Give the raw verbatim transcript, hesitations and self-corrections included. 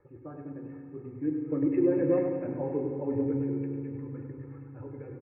If you start even, it would be good for me to learn as well, and also always open to, to, to improve my skills. I hope you guys